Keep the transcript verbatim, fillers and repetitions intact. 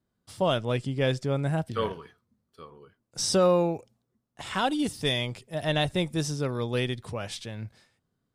fun like you guys do on the Happy Totally. Man. Totally. So how do you think, and I think this is a related question,